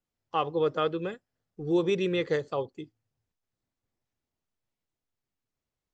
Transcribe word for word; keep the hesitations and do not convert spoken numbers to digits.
आपको बता दूं मैं, वो भी रीमेक है साउथ की।